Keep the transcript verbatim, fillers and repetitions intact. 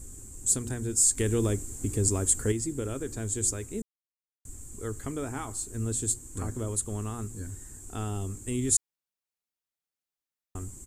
sometimes it's scheduled like because life's crazy, but other times just like, hey, or come to the house and let's just talk right. about what's going on. Yeah. Um, and you just, um,